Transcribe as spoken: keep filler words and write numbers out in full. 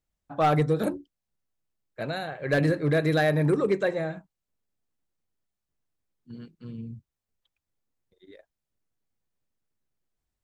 apa gitu kan? Karena udah di, udah dilayanin dulu kitanya. Mm-mm. Iya.